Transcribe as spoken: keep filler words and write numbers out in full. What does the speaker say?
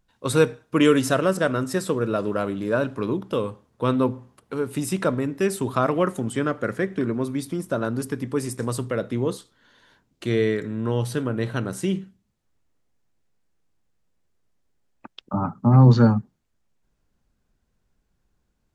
O sea, de priorizar las ganancias sobre la durabilidad del producto, cuando eh, físicamente su hardware funciona perfecto y lo hemos visto instalando este tipo de sistemas operativos que no se manejan así. Ajá, o sea,